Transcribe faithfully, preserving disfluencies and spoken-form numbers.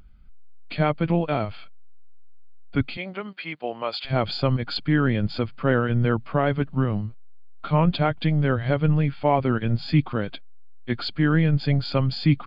Capital F. The kingdom people must have some experience of prayer in their private room, contacting their Heavenly Father in secret, experiencing some secret